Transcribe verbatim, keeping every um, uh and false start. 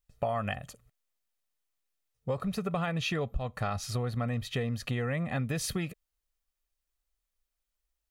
Barnett. Welcome to the Behind the Shield podcast. As always, my name's James Gearing, and this week